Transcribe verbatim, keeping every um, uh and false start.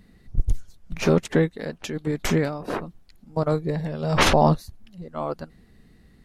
George Creek, a tributary of the Monongahela, forms the northern border.